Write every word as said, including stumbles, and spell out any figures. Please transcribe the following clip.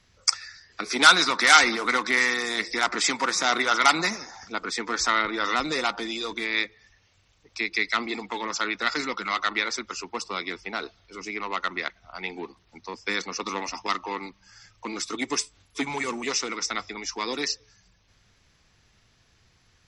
al final es lo que hay. Yo creo que, que la presión por estar arriba es grande, la presión por estar arriba es grande. Él ha pedido que, que, que cambien un poco los arbitrajes. Lo que no va a cambiar es el presupuesto de aquí al final. Eso sí que no va a cambiar a ninguno. Entonces nosotros vamos a jugar con, con nuestro equipo. Estoy muy orgulloso de lo que están haciendo mis jugadores.